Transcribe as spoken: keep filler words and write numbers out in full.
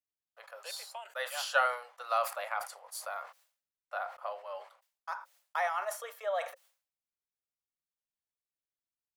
because they'd be fun. They've yeah. shown the love they have towards that that whole world. I, I honestly feel like